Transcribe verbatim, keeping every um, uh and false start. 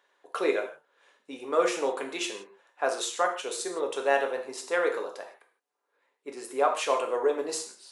or clear, the emotional condition has a structure similar to that of an hysterical attack. It is the upshot of a reminiscence,